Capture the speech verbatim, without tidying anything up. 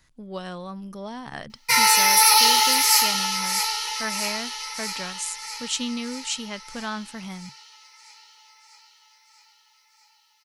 Well, I'm glad, he says, coldly scanning her, her hair, her dress, which he knew she had put on for him.